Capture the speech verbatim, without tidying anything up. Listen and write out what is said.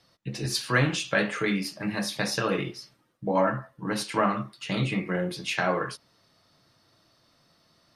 It is fringed by trees and has facilities: bar, restaurant, changing rooms and showers.